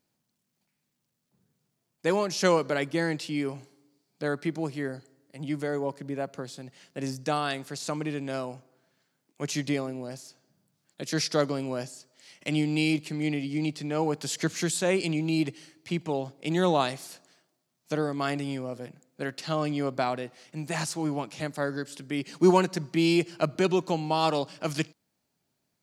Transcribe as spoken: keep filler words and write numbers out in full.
They won't show it, but I guarantee you there are people here, and you very well could be that person, that is dying for somebody to know what you're dealing with, that you're struggling with. And you need community. You need to know what the scriptures say, and you need people in your life that are reminding you of it, that are telling you about it. And that's what we want campfire groups to be. We want it to be a biblical model of the